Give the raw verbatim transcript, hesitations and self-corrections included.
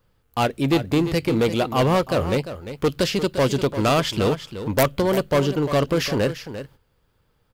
আর ঈদের দিন থেকে মেঘলা আবহাওয়ার কারণে প্রত্যাশিত পর্যটক না আসলেও বর্তমানে পর্যটন কর্পোরেশনের